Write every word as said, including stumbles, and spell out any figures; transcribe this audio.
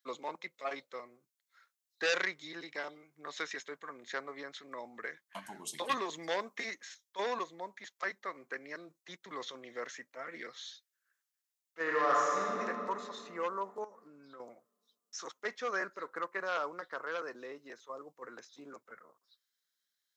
los Monty Python, Terry Gilliam, no sé si estoy pronunciando bien su nombre. Sí. Todos los Monty, todos los Monty Python tenían títulos universitarios. Pero así, director sociólogo, no. Sospecho de él, pero creo que era una carrera de leyes o algo por el estilo, pero